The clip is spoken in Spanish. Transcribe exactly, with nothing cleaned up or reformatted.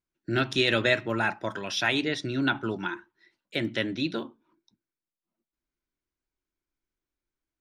No quiero ver volar por los aires ni una pluma. ¿Entendido?